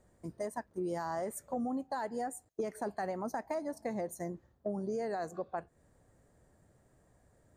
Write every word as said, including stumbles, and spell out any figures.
actividades comunitarias y exaltaremos a aquellos que ejercen un liderazgo particular.